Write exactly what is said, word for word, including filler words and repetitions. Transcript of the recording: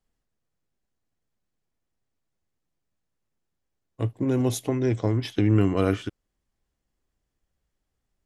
Aklımda Emma Stone diye kalmış da bilmiyorum, araştır.